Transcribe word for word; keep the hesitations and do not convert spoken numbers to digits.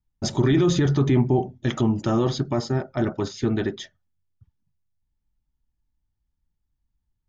Transcurrido cierto tiempo, el conmutador se pasa a la posición derecha.